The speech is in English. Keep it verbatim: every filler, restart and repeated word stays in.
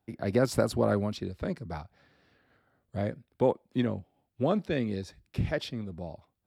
I guess that's what I want you to think about, right? But, you know, one thing is catching the ball.